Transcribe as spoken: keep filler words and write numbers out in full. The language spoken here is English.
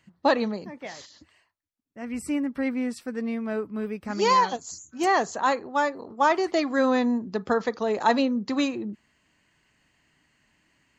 What do you mean? Okay. Have you seen the previews for the new mo- movie coming yes, out? Yes, yes. I why why did they ruin the perfectly? I mean, do we?